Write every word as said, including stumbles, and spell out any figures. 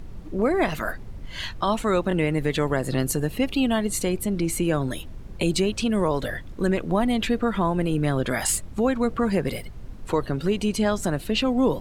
wherever. Offer open to individual residents of the fifty United States and D C only. Age eighteen or older. Limit one entry per home and email address. Void where prohibited. For complete details and official rules,